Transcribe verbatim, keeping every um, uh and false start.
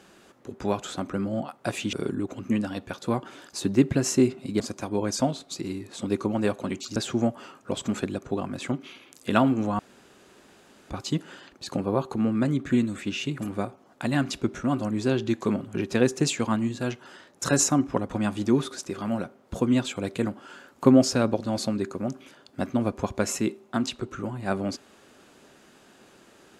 pour pouvoir tout simplement afficher le contenu d'un répertoire, se déplacer également cette arborescence. Ce sont des commandes d'ailleurs qu'on utilise souvent lorsqu'on fait de la programmation. Et là, on va voir une partie, puisqu'on va voir comment manipuler nos fichiers. On va aller un petit peu plus loin dans l'usage des commandes. J'étais resté sur un usage très simple pour la première vidéo, parce que c'était vraiment la première sur laquelle on commençait à aborder ensemble des commandes. Maintenant, on va pouvoir passer un petit peu plus loin et avancer.